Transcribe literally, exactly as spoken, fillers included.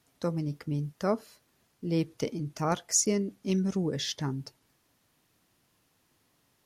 Dominik Mintoff lebte in Tarxien im Ruhestand.